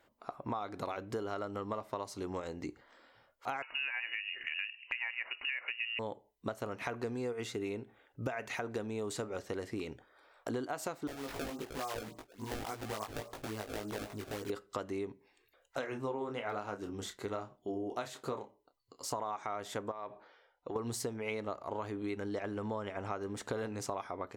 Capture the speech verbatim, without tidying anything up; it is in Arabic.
ما أقدر أعدلها لأن الملف الأصلي مو عندي. مثلا حلقة مية وعشرين بعد حلقة مية وسبعة وثلاثين للأسف لأنه كوماند كلاود ما أقدر أحط فيها لأنني فريق قديم. اعذروني على هذه المشكلة، وأشكر صراحة الشباب والمستمعين الرهيبين اللي علموني عن هذه المشكلة، لأني صراحة ما كنت